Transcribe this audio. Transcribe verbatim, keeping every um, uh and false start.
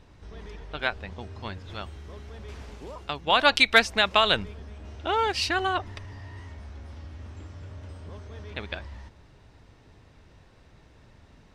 Look at that thing. Oh, coins as well. Oh, why do I keep pressing that button? Oh, shut up. Here we go.